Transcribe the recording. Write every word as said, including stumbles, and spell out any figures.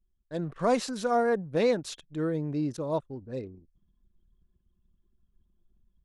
and prices are advanced during these awful days.